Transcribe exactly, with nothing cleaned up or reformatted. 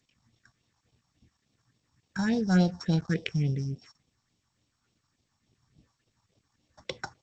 I love chocolate candies.